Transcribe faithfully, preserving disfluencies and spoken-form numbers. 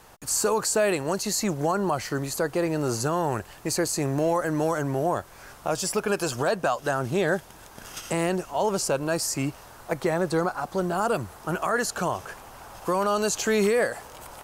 It's so exciting. Once you see one mushroom, you start getting in the zone. You start seeing more and more and more. I was just looking at this red belt down here, and all of a sudden I see a Ganoderma applanatum, an artist conch, growing on this tree here.